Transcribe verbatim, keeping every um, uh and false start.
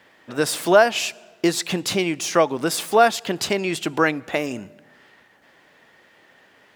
This flesh is continued struggle. This flesh continues to bring pain.